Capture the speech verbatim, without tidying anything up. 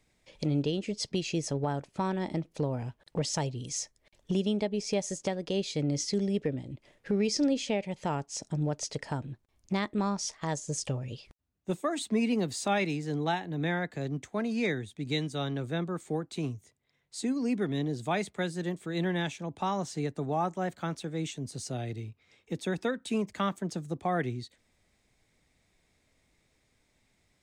an endangered species of wild fauna and flora, or CITES. Leading WCS's delegation is Sue Lieberman, who recently shared her thoughts on what's to come. Nat Moss has the story. The first meeting of CITES in Latin America in twenty years begins on November fourteenth. Sue Lieberman is Vice President for International Policy at the Wildlife Conservation Society. It's her thirteenth Conference of the Parties.